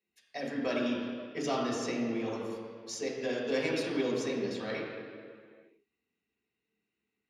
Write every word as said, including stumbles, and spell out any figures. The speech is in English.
everybody is on this same wheel of sa- the the hamster wheel of sameness, right?